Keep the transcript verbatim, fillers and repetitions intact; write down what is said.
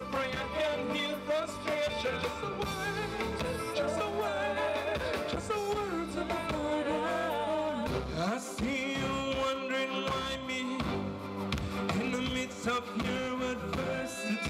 Bring again his frustration. Just a word, just a word, just a word to the Father. I see you wondering why me in the midst of your adversity.